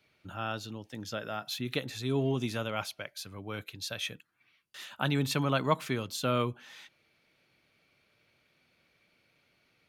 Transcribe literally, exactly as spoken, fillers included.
has and all things like that. So you're getting to see all these other aspects of a working session. And you're in somewhere like Rockfield. So